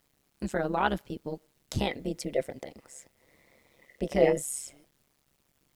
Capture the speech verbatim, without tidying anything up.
for a lot of people, can't be two different things. Because